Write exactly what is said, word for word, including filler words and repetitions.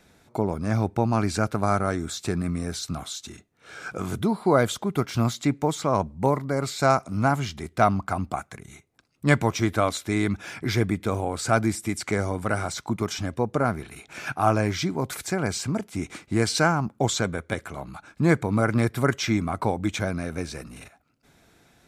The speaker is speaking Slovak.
Kolo neho pomaly zatvárajú steny miestnosti. V duchu aj v skutočnosti poslal Bordersa navždy tam, kam patrí. Nepočítal s tým, že by toho sadistického vraha skutočne popravili, ale život v cele smrti je sám o sebe peklom, nepomerne tvrdším ako obyčajné väzenie.